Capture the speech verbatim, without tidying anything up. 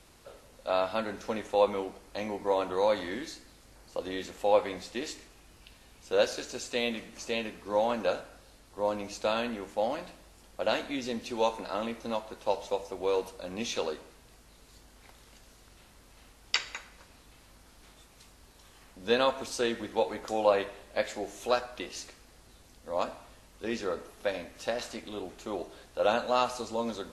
uh, one twenty-five millimeter angle grinder I use, so they use a five inch disc. So that's just a standard standard grinder, grinding stone you'll find. I don't use them too often, only to knock the tops off the welds initially. Then I'll proceed with what we call a actual flap disc, right? These are a fantastic little tool. They don't last as long as a